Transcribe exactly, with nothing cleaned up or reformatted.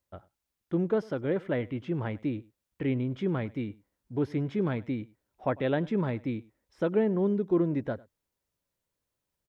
तुमकां सगळे फ्लायटीची म्हायती, ट्रेनींची म्हायती, बसींची म्हायती, हॉटेलांची म्हायती, सगळें नोंद करून दितात.